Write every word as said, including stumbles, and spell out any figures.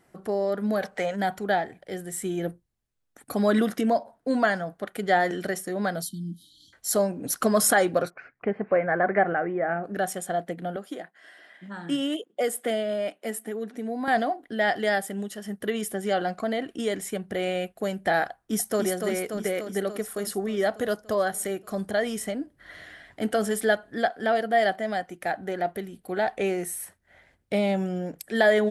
por muerte natural, es decir, como el último humano, porque ya el resto de humanos son, son como cyborgs que se pueden alargar la vida gracias a la tecnología. Ajá. Y este, este último humano la- le hacen muchas entrevistas y hablan con él y él siempre cuenta historias de, de- de lo que fue su vida, pero todas se contradicen. Entonces la, la- la verdadera temática de la película es em, la de